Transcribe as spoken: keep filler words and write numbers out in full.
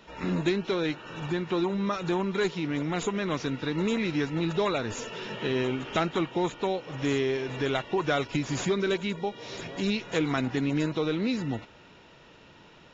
dentro de dentro de un de un régimen más o menos entre mil y diez mil dólares, eh, tanto el costo de, de la de adquisición del equipo y el mantenimiento del mismo.